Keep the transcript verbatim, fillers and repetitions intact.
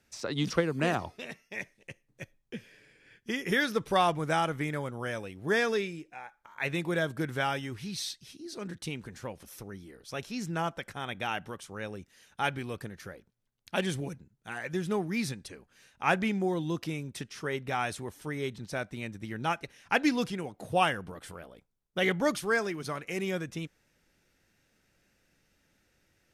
So you trade him now. Here's the problem with Ottavino and Raley. Raley, uh, I think, would have good value. He's he's under team control for three years. Like, he's not the kind of guy, Brooks Raley, I'd be looking to trade. I just wouldn't. Uh, there's no reason to. I'd be more looking to trade guys who are free agents at the end of the year. Not. I'd be looking to acquire Brooks Raley. Like, if Brooks Raley was on any other team,